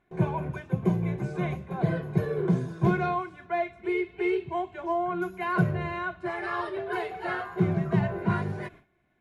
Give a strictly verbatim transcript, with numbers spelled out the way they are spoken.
With the hook and sinker. Put on your brakes, beep beep, honk your horn, look out now. Turn on your brakes, now.